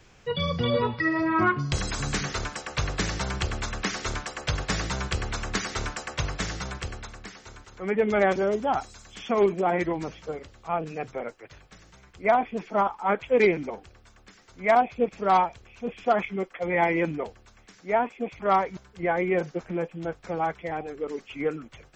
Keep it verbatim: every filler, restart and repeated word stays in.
በመጀመሪያ ደረጃ ሰው እዛ ሄዶ መስፈር አልነበረበትም። ያ ስፍራ አጥር የለው፣ ያ ስፍራ ፍሳሽ መቀበያ የለው፣ ያ ስፍራ የአየር ብክለት መከላከያ ነገሮች የሉትም።